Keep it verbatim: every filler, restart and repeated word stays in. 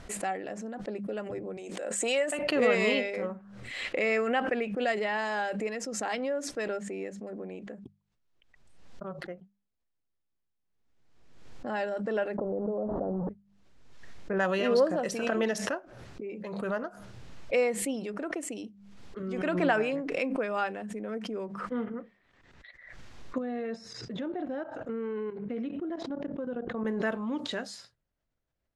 Starla, es una película muy bonita. Sí, es Ay, qué bonito. Eh, eh, una película ya tiene sus años, pero sí es muy bonita. Ok. La verdad te la recomiendo bastante. La voy a buscar. ¿Esta también está? Sí. ¿En Cuevana? Eh, sí, yo creo que sí. Yo mm, creo que la vi en, en Cuevana, si no me equivoco. Uh-huh. Pues yo en verdad, mmm, películas no te puedo recomendar muchas,